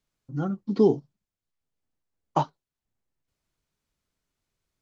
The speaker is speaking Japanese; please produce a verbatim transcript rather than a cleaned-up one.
なるほど。あ、